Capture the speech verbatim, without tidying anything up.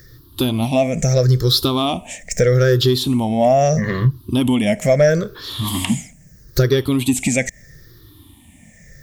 To je hlav, ta hlavní postava, kterou hraje Jason Momoa, mm-hmm. neboli Aquaman. Mm-hmm. Tak jak on vždycky zak...